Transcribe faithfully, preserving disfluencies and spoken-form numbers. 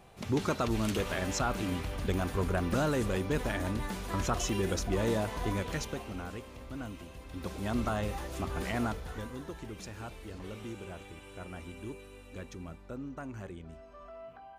Buka tabungan B T N saat ini dengan program Balai by B T N, transaksi bebas biaya hingga cashback menarik menanti. Untuk nyantai, makan enak, dan untuk hidup sehat yang lebih berarti. Karena hidup gak cuma tentang hari ini.